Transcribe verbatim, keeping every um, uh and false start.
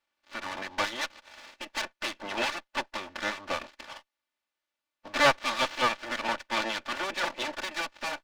квалифицированный боец и терпеть не может тупых гражданских. Драться за шанс вернуть планету людям им придется